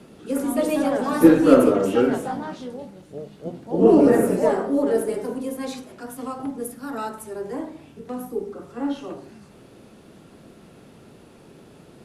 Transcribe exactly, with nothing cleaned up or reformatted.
Если заменят персонажи, образы, да, образы, это будет, значит, как совокупность характера, да, и поступков. Хорошо.